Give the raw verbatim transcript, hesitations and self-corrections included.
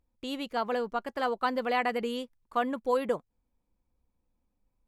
டிவிக்கு அவ்வளவு பக்கத்துல உக்காந்து விளையாடாதடி, கண்ணு போயிடும்.